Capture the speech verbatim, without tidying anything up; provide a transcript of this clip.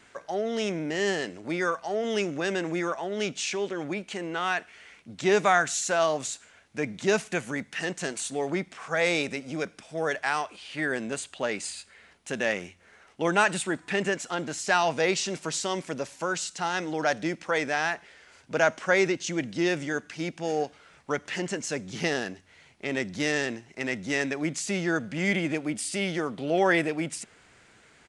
We're only men. We are only women. We are only children. We cannot give ourselves the gift of repentance. Lord, we pray that you would pour it out here in this place today. Lord, not just repentance unto salvation for some for the first time. Lord, I do pray that. But I pray that you would give your people repentance again and again and again, that we'd see your beauty, that we'd see your glory, that we'd see